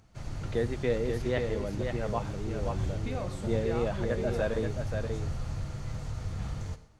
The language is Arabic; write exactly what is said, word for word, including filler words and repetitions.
الجزيرة فيها ايه سياحي ولا فيها بحر ايه ولا فيها ايه حاجات اثريه اثريه